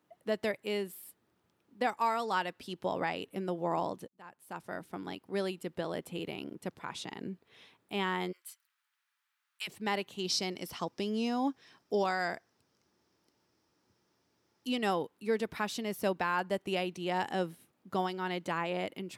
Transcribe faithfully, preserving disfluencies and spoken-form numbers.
that there is, there are a lot of people, right, in the world that suffer from like really debilitating depression. And if medication is helping you, or, you know, your depression is so bad that the idea of going on a diet and